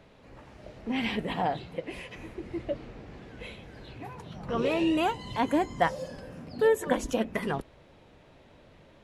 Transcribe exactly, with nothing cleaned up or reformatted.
奈良だってごめんね、あがったプースカしちゃったの。